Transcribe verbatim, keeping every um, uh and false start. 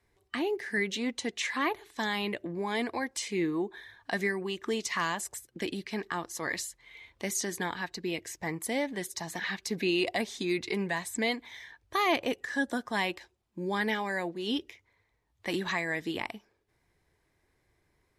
I encourage you to try to find one or two of your weekly tasks that you can outsource. This does not have to be expensive. This doesn't have to be a huge investment, but it could look like one hour a week that you hire a V A.